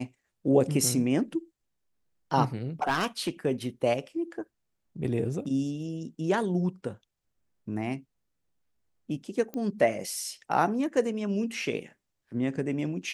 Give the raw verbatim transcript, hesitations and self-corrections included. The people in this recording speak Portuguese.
o Uhum. aquecimento, a Uhum. prática de técnica Beleza. e, e a luta, né? E o que que acontece? A minha academia é muito cheia. A minha academia é muito